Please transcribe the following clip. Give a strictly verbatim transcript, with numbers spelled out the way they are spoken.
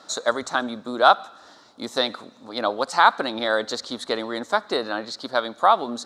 So every time you boot up, you think, you know, what's happening here? It just keeps getting reinfected, and I just keep having problems.